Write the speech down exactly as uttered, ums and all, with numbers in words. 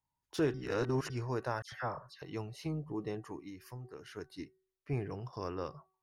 这里的都市议会大厦采用新古典主义风格设计，并融合了